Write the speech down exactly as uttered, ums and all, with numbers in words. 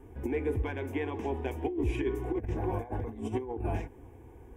Niggas better get up off that bullshit quick.